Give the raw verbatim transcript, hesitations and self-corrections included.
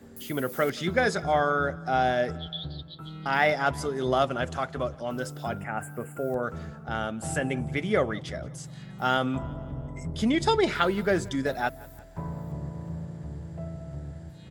human approach. You guys are, uh, I absolutely love, and I've talked about on this podcast before, um, sending video reach outs. Um, can you tell me how you guys do that at